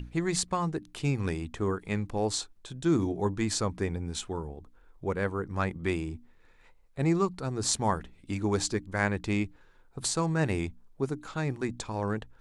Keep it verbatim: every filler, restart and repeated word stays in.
He responded keenly to her impulse to do or be something in this world, whatever it might be, and he looked on the smart, egoistic vanity of so many with a kindly, tolerant,